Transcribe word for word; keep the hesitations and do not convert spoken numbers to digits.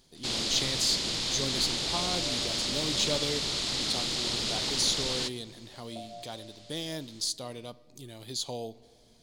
you know, Chance joined us in the pod. We got to know each other. We talked a little bit about his story and, and how he got into the band and started up, you know, his whole